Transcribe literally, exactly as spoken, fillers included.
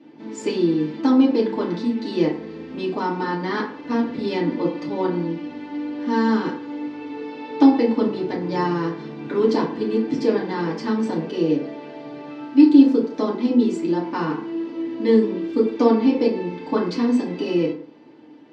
สี่. ต้องไม่เป็นคนขี้เกียจมีความมานะภาคเพียรอดทน ห้า. ต้องเป็นคนมีปัญญารู้จักพินิจพิจารณาช่างสังเกตวิธีฝึกตนให้มีศิลปะ หนึ่ง. ฝึกตนให้เป็นคนช่างสังเกต